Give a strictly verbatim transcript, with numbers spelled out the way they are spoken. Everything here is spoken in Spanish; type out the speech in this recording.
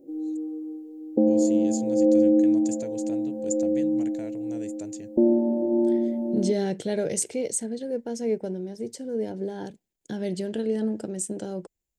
O si es una situación que no te está gustando, pues también marcar una distancia. Ya, claro, es que, ¿sabes lo que pasa? Que cuando me has dicho lo de hablar, a ver, yo en realidad nunca me he sentado